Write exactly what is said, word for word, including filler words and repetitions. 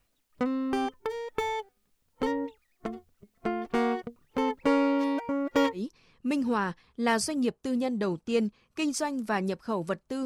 Minh Hòa là doanh nghiệp tư nhân đầu tiên kinh doanh và nhập khẩu vật tư